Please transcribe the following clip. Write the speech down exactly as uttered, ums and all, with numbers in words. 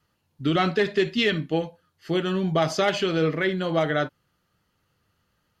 Durante este tiempo fueron un vasallo del reino bagratio.